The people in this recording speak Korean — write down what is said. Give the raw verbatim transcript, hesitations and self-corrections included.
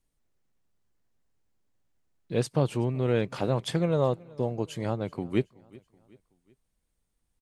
에스파 좋은 노래 가장 최근에 나왔던 것 중에 하나의 그 윕?